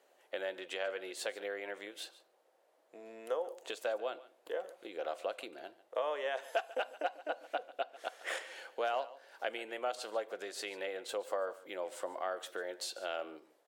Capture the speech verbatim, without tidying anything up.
And then did you have any secondary interviews? No. Just that one? Yeah. You got off lucky, man. Oh, yeah. Well, I mean, they must have liked what they've seen, Nate, and so far, you know, from our experience, um,